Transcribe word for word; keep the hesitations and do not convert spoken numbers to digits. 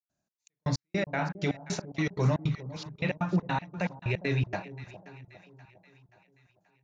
Considera que un desarrollo económico genera una alta calidad de vida.